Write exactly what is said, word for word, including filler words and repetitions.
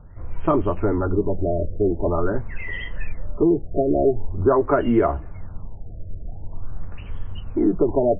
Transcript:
sam zacząłem nagrywać na swoim kanale. To jest kanał Działka i ja. I ten kanał